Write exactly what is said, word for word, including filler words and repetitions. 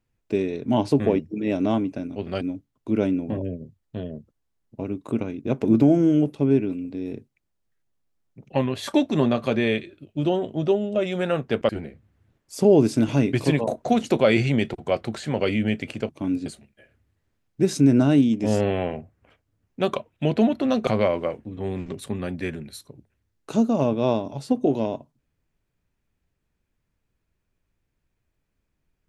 て、まあ、あそこは有うん。名やな、みたいなことない。のぐらいのがうん。うん。あるくらいで、やっぱうどんを食べるんで、あの、四国の中で、うどん、うどんが有名なのってやっぱりよね。そうですね、はい、別にこ香川高知とか愛媛とか徳島が有名って聞いたことない感じですもんね。ですね、ないでうす。ん。なんか、もともとなんか香川がうどんそんなに出るんですか？香川が、あそこが